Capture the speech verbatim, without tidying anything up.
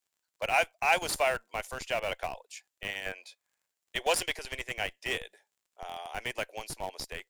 But I I was fired my first job out of college, and it wasn't because of anything I did. Uh, I made like one small mistake,